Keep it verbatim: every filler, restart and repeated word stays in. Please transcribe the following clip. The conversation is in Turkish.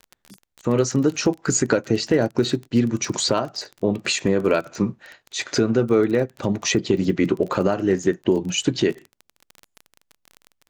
Sonrasında çok kısık ateşte yaklaşık bir buçuk saat onu pişmeye bıraktım. Çıktığında böyle pamuk şekeri gibiydi. O kadar lezzetli olmuştu ki.